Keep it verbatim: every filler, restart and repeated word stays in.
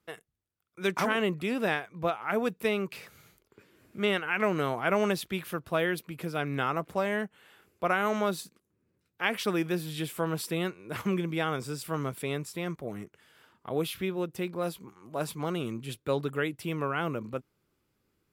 they're trying w- to do that, but I would think, man, I don't know. I don't want to speak for players because I'm not a player, but I almost, actually, this is just from a stand, I'm going to be honest, this is from a fan standpoint. I wish people would take less less money and just build a great team around them, but